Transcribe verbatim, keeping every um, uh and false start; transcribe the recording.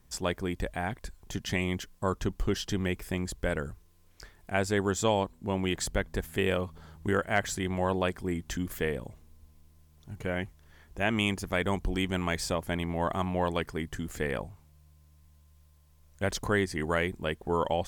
It's likely to act, to change, or to push to make things better. As a result, when we expect to fail, we are actually more likely to fail. Okay? That means if I don't believe in myself anymore, I'm more likely to fail. That's crazy, right? Like we're all